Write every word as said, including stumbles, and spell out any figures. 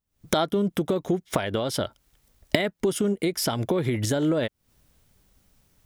तातूंत तुका खूब फायदो आसा. ऍप पसून एक सामको हीट जाल्लो ऍप